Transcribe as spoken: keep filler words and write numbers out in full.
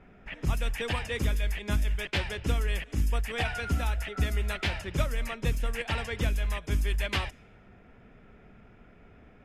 I don't say what they get them in a every territory, but we have to start keep them in a category mandatory. All we get them up if them up.